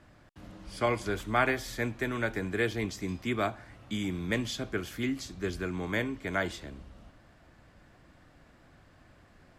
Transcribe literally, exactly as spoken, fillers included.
Sols les mares senten una tendresa instintiva i immensa pels fills des del moment que naixen.